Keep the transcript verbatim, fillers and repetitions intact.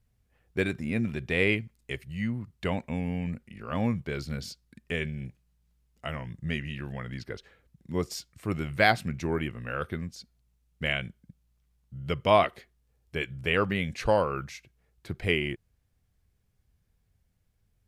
that at the end of the day, if you don't own your own business, and I don't know, maybe you're one of these guys, let's, for the vast majority of Americans, man, the buck that they're being charged to pay